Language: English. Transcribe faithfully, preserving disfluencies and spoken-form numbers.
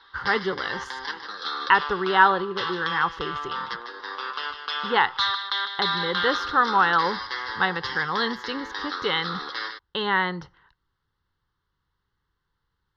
credulous at the reality that we were now facing. Yet, amid this turmoil, my maternal instincts kicked in, and